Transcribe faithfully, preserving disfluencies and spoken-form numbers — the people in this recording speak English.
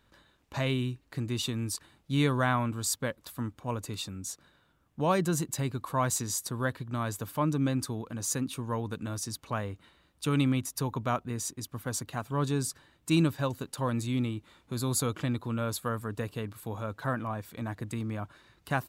pay, conditions, year-round respect from politicians. Why does it take a crisis to recognise the fundamental and essential role that nurses play? Joining me to talk about this is Professor Kath Rogers, Dean of Health at Torrens Uni, who was also a clinical nurse for over a decade before her current life in academia. Kath,